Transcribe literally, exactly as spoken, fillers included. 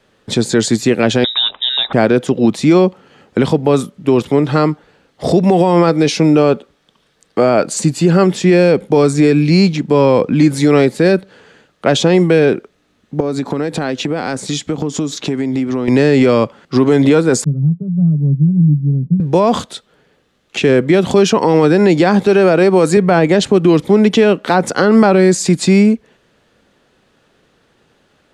منچستر سیتی قشنگ کرده تو قوطی و ولی خب باز دورتموند هم خوب مقاومت نشون داد و سیتی هم توی بازی لیگ با لیدز یونایتد قشنگ به بازیکن‌های ترکیب اصلیش به خصوص کوین دی بروینه یا روبن دیاز استراحت باخت که بیاد خودش رو آماده نگه داره برای بازی برگشت با دورتموندی که قطعاً برای سیتی